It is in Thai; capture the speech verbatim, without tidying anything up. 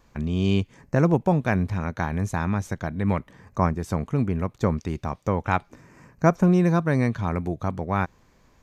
อันนี้แต่ระบบป้องกันทางอากาศนั้นสามารถสกัดได้หมดก่อนจะส่งเครื่องบินรบโจมตีตอบโต้ครับครับทั้งนี้นะครับรายงานข่าวระบุครับบอกว่า